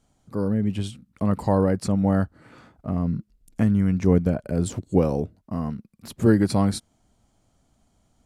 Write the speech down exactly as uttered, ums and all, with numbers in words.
or maybe just on a car ride somewhere, um, and you enjoyed that as well. Um, it's very good songs.